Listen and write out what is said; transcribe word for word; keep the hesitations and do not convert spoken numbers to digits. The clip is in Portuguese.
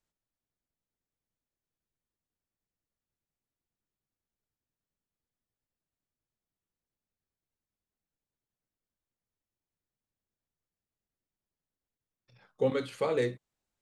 Como eu te falei.